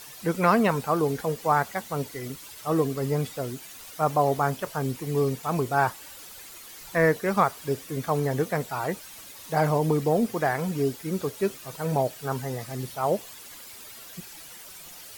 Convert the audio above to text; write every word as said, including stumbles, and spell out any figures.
được nói nhằm thảo luận thông qua các văn kiện, thảo luận về nhân sự và bầu Ban chấp hành Trung ương khóa mười ba. Theo kế hoạch được truyền thông nhà nước đăng tải, Đại hội mười bốn của Đảng dự kiến tổ chức vào tháng một năm hai nghìn không trăm hai mươi sáu.